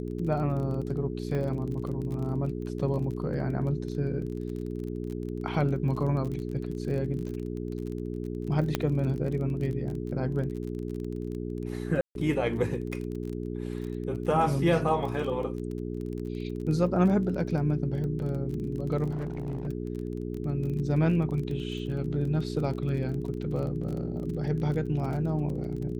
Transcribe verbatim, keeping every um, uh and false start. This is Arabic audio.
لا انا تجربتي سيئه مع المكرونه. انا عملت طبق مك... يعني عملت س- حله مكرونه قبل كده، كانت سيئه جدا. محدش كان منها تقريبا غيري، يعني كانت عجباني. اكيد عجباك، التعب فيها بالظبط طعمه حلو برضه. بالظبط انا بحب الاكل عامه، بحب اجرب حاجات جديده. من زمان ما كنتش بنفس العقليه، يعني كنت ب... ب... بحب حاجات معينه وما ب...